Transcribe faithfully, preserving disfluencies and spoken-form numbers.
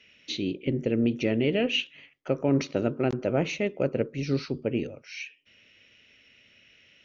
Edifici entre mitjaneres que consta de planta baixa i quatre pisos superiors.